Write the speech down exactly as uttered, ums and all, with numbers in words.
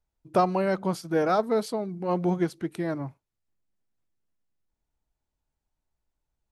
O tamanho é considerável ou são hambúrgueres pequenos?